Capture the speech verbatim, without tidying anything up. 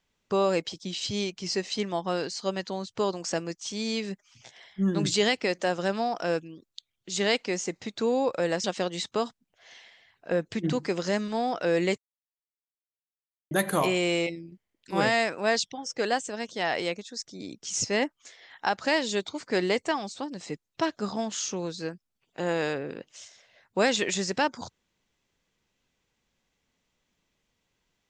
sport et puis qui fi qui se filment en re se remettant au sport, donc ça motive. Donc je Mmh. dirais que tu as vraiment, hem, je dirais que c'est plutôt, heu, la à faire du sport, heu, plutôt que Mmh. vraiment, heu, l'être D'accord. et Ouais. ouais, ouais, je pense que là, c'est vrai qu'il y a il y a quelque chose qui qui se fait. Après, je trouve que l'État en soi ne fait pas grand-chose. Heu, ouais, je je sais pas pour